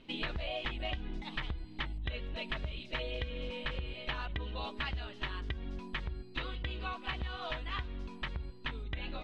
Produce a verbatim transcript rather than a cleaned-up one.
be a baby. Let's make a baby. Apungo kanona, tuningo kanona.